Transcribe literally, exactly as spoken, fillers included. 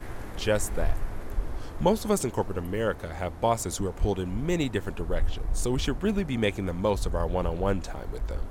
Just that. Most of us in corporate America have bosses who are pulled in many different directions, so we should really be making the most of our one-on-one time with them.